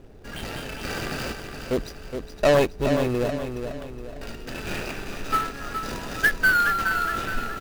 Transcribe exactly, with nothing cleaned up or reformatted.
Oops, oops. Oh wait, didn't mean to do that.